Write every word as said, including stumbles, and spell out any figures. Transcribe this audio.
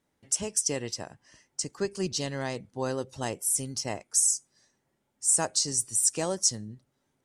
a text editor to quickly generate boilerplate syntax, such as the skeleton